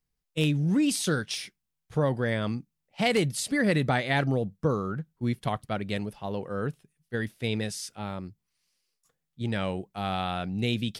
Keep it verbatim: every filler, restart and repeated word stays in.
a research program headed, spearheaded by Admiral Byrd, who we've talked about again with Hollow Earth, very famous, um, you know, uh, Navy